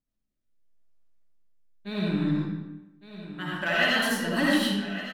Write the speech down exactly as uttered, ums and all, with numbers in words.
Uhum. A praia na cidade?